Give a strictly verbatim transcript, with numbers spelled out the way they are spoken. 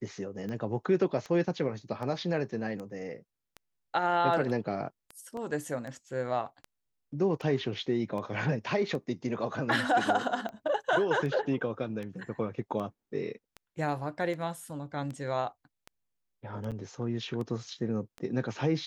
ですよね。なんか僕とかそういう立場の人と話し慣れてないので、やっぱりなんか、そうですよね、普通は。どう対処していいかわからない。対処って言っていいのかわかんないんですけど、どう接していいかわかんないみたいなところが結構あって。いや、わかります、その感じは。いや、なんでそういう仕事してるのって、なんか最初